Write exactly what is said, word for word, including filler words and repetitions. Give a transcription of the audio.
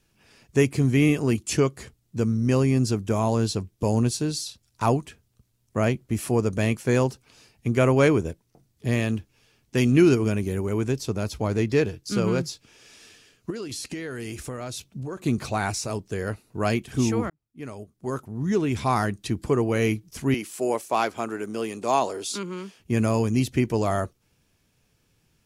They conveniently took the millions of dollars of bonuses out, right, before the bank failed and got away with it. And they knew they were going to get away with it, so that's why they did it. So mm-hmm. it's really scary for us working class out there, right, who, sure. you know, work really hard to put away three, four, five hundred, a million dollars, mm-hmm. you know, and these people are